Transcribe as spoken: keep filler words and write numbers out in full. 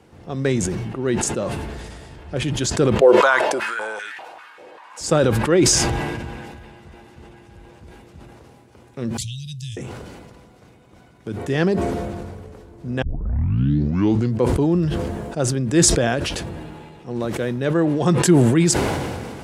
Amazing. Great stuff. I should just teleport back to the side of grace. And call it a day. But damn it, now Wielding Buffoon has been dispatched. I'm like, I never want to respawn.